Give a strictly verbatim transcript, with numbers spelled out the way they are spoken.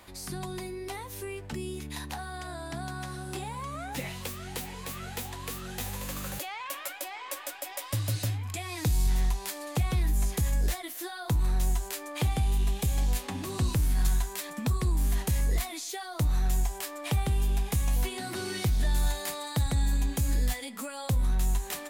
soul in every beat. Oh yeah, yeah. Dance, dance, let it flow. Hey, move, move, let it show. Hey, feel the rhythm, let it grow.